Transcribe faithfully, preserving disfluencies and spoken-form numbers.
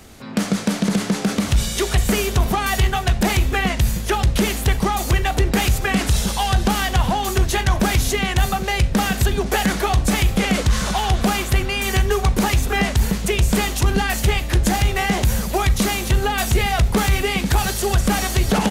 You can see the writing on the pavement. Young kids, they're growing up in basements. Online, a whole new generation. I'ma make mine, so you better go take it. Always, they need a new replacement. Decentralized, can't contain it. We're changing lives, yeah, upgrading. Call it suicide if they don't.